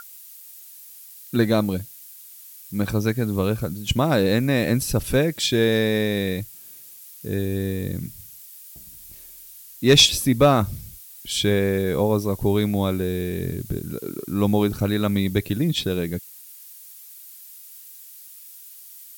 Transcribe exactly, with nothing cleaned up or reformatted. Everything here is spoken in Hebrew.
לגמרי. מחזק את דבריך. תשמע, אין, אין ספק ש... יש סיבה שאור הזרקורים הוא על... לא מוריד חלילה מבקי לינץ' לרגע.